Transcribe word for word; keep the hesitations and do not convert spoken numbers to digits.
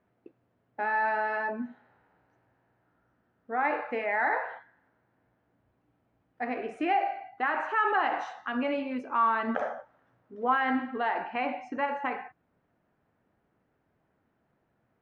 Um, right there. Okay, you see it? That's how much I'm going to use on one leg, okay? So that's like